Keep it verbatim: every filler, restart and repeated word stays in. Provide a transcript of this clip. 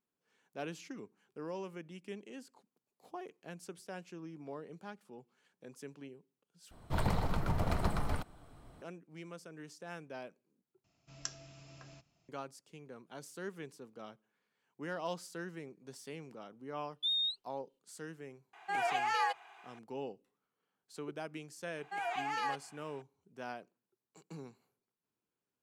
That is true. The role of a deacon is qu- quite and substantially more impactful than simply... Un- we must understand that God's kingdom, as servants of God, we are all serving the same God. We are all serving the same um, goal. So with that being said, we must know that